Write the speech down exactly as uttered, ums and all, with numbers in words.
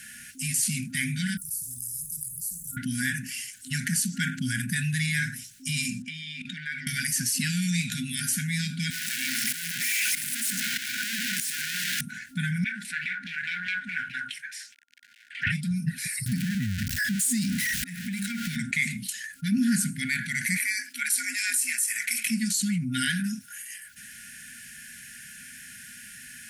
y sin tengo la superpoder, ¿yo qué superpoder tendría? Y, y con la globalización y como ha sabido todo. Pero a mí me gustaría poder hablar con las máquinas. Sí, te explico el por qué. Vamos a suponer, pero es que por eso yo decía, ¿será que es que yo soy malo?